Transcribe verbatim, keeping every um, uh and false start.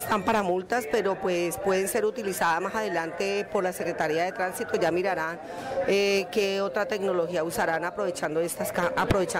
Están para multas, pero pues pueden ser utilizadas más adelante por la Secretaría de Tránsito. Ya mirarán eh, qué otra tecnología usarán aprovechando estas aprovechando